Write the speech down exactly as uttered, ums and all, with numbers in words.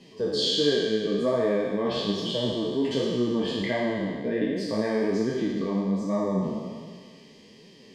Te trzy rodzaje właśnie sprzętu wówczas były nośnikami tej wspaniałej rozrywki, którą nazywano